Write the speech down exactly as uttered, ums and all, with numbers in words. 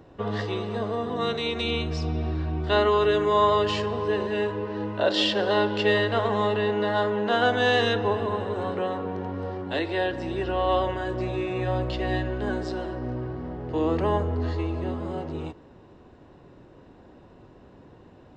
خیالی نیست قرار ما شده هر شب کنار نم نم باران. اگر دیر آمدی یا که نزد باران خیالی